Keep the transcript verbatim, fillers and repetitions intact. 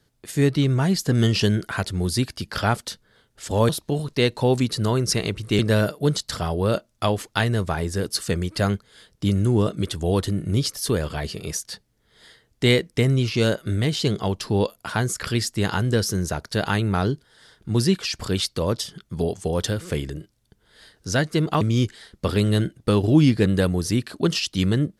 Für die meisten Menschen hat Musik die Kraft, Ausbruch der Covid neunzehn Epidemie und Trauer auf eine Weise zu vermitteln, die nur mit Worten nicht zu erreichen ist. Der dänische Märchenautor Hans Christian Andersen sagte einmal, Musik spricht dort, wo Worte fehlen. Seit dem Epidemie bringen beruhigende Musik und Stimmen